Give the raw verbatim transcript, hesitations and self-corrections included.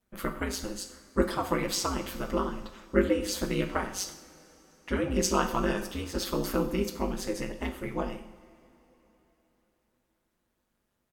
for prisoners, recovery of sight for the blind, release for the oppressed. During his life on earth, Jesus fulfilled these promises in every way.